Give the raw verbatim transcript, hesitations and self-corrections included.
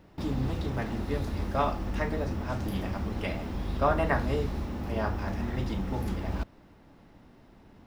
กินไม่กินมันดินเปรี้ยวก็ท่านก็จะสุขภาพดีนะครับคนแก่ก็แนะนำให้พยายามพาท่านไม่กินพวกนี้นะครับ